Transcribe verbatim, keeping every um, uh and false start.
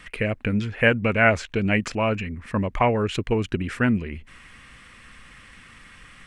captains had but asked a night's lodging from a power supposed to be friendly.